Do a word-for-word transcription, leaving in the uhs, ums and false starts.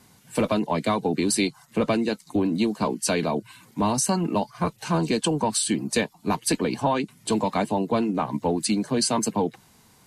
菲律賓外交部表示，菲律賓一貫要求滯留馬新洛克灘嘅中國船隻立即離開。中國解放軍南部戰區三十號